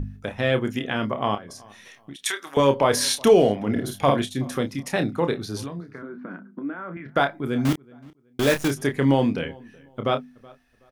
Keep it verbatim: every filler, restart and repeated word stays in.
The Hare with the Amber Eyes, which took the world by storm when it was published in twenty ten. God, it was as long ago as that. Well, now he's back with a new Letters to Commando about